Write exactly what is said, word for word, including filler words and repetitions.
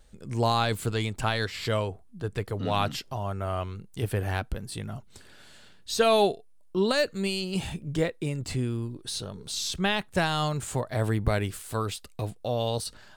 live for the entire show that they can mm-hmm. watch on um, if it happens, you know. So let me get into some SmackDown for everybody first of all.